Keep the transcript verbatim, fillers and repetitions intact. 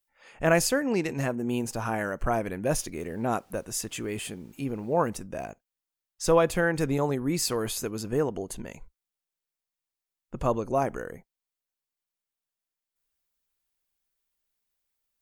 And I certainly didn't have the means to hire a private investigator, not that the situation even warranted that. So I turned to the only resource that was available to me: the public library.